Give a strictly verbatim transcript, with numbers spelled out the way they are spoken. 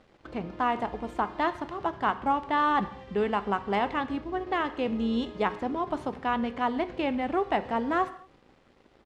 แข็งตายจากอุปสรรคด้านสภาพอากาศรอบด้านโดยหลักๆแล้วทางทีมผู้พัฒนาเกมนี้อยากจะมอบประสบการณ์ในการเล่นเกมในรูปแบบการล่า